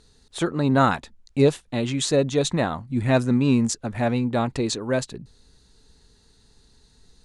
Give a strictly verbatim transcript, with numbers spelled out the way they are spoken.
Certainly not, if, as you said just now, you have the means of having Dantes arrested.